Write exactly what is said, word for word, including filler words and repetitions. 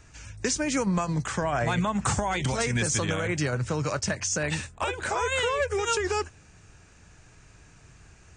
This made your mum cry. My mum cried you watching this video. Played this on the radio and Phil got a text saying, I'm crying, I cried watching that